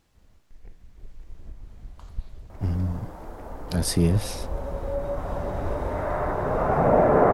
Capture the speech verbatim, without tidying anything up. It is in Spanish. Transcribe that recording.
Mm, así es.